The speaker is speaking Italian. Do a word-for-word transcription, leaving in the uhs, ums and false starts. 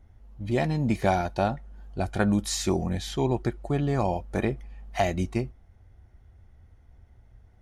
Viene indicata la traduzione solo per quelle opere edite